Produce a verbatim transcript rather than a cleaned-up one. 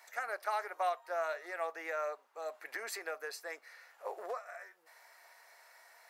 Kind of talking about, uh, you know, the uh, uh, producing of this thing. Uh, what,